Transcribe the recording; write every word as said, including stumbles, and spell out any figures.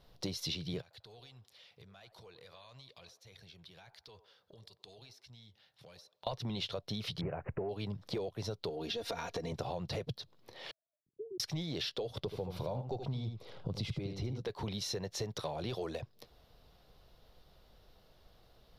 artistische Direktorin, Michael Errani als technischem Direktor und der Doris Knie, die als administrative Direktorin die organisatorischen Fäden in der Hand hat. Doris Knie ist Tochter von Franco Knie und sie spielt hinter den Kulissen eine zentrale Rolle.